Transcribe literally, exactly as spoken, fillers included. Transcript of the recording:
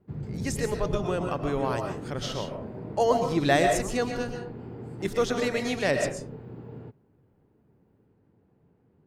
Если мы подумаем об Иоанне, хорошо, он является кем-то и в то же время не является.